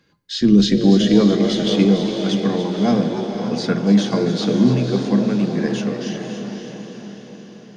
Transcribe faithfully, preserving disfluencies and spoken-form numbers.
Si la situació de recessió és prolongada, els serveis solen ser l'única forma d'ingressos.